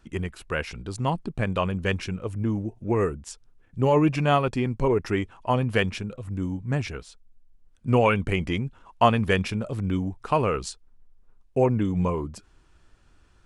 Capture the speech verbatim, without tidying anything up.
in expression does not depend on invention of new words, nor originality in poetry on invention of new measures, nor in painting on invention of new colors or new modes.